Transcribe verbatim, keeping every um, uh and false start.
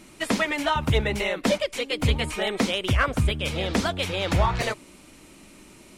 This women love Eminem. Chicka, chicka, chicka, Slim Shady. I'm sick of him. Look at him walking around.